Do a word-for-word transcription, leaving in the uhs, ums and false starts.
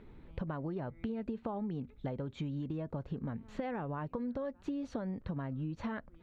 同埋會由邊一啲方面嚟到注意呢一個貼文。Sarah 話咁多資訊同埋預測，